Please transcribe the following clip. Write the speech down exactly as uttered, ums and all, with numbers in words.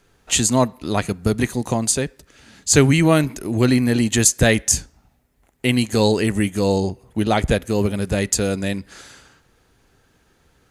which is not like a biblical concept. So we won't willy-nilly just date any girl, every girl. We like that girl, we're going to date her, and then